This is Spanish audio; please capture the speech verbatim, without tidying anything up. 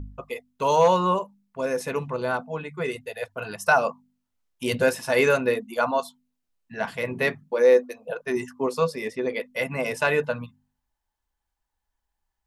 porque todo puede ser un problema público y de interés para el Estado. Y entonces es ahí donde, digamos, la gente puede tenderte discursos y decirle que es necesario también.